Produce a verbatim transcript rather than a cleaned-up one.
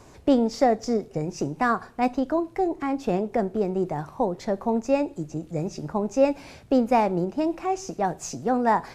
并设置人行道来提供更安全、更便利的候车空间以及人行空间，并在明天开始要启用了。